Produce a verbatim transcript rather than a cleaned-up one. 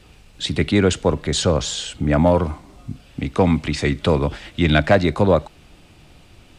Si te quiero es porque sos mi amor, mi cómplice y todo, y en la calle codo a